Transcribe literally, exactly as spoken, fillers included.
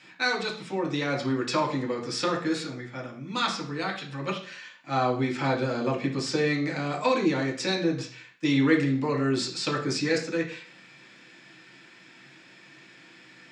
Now, just before the ads, we were talking about the circuit, and we've had a massive reaction from it. Uh, we've had a lot of people saying, uh, Odie, I attended the Ringling Brothers Circus yesterday.